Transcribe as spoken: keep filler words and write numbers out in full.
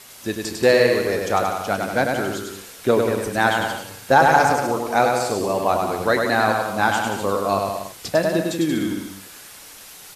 did today, where they had Johnny, Johnny Venters go against the Nationals. That hasn't worked out so well, by the way. Right now, Nationals are up ten to two